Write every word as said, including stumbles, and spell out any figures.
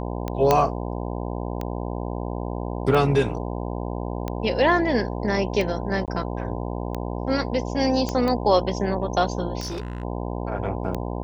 ここは、恨んでんの？いや、恨んでないけど、なんか、その別にその子は別の子と遊ぶし、